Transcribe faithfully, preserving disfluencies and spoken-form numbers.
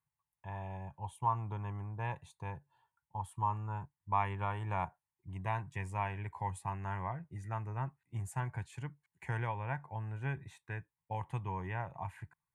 Ee, Osmanlı döneminde işte Osmanlı bayrağıyla giden Cezayirli korsanlar var. İzlanda'dan insan kaçırıp köle olarak onları işte Orta Doğu'ya, Afrika